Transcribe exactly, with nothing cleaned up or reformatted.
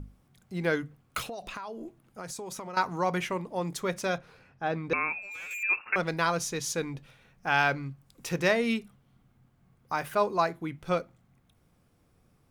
you know, Klopp out. I saw someone out rubbish on, on Twitter and uh, kind of analysis. And um, today I felt like we put